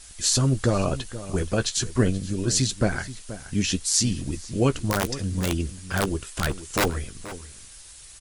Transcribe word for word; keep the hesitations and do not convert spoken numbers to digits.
If some god were but to bring Ulysses back, you should see with what might and main I would fight for him.